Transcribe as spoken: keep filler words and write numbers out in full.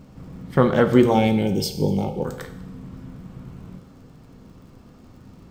From every line, or this will not work.